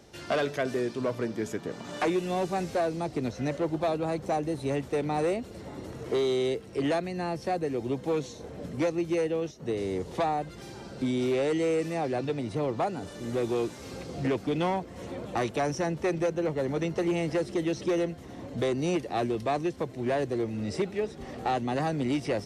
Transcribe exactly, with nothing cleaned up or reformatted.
al alcalde de Tuluá frente a este tema. Hay un nuevo fantasma que nos tiene preocupados los alcaldes y es el tema de eh, la amenaza de los grupos guerrilleros de FARC y E L N hablando de milicias urbanas. Luego, lo que uno alcanza a entender de los organismos de inteligencia es que ellos quieren venir a los barrios populares de los municipios a armar esas milicias.